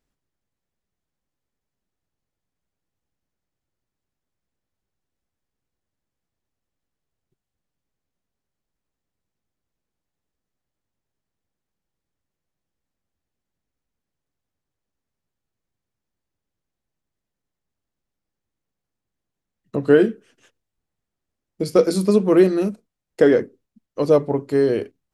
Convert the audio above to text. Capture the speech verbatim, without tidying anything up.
Ok. Está- eso está súper bien, ¿eh? Que había, o sea, porque